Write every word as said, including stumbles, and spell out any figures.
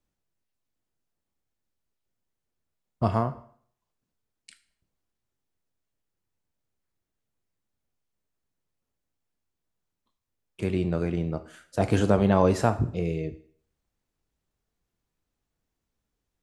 Ajá. Qué lindo, qué lindo. ¿Sabes que yo también hago esa? Eh,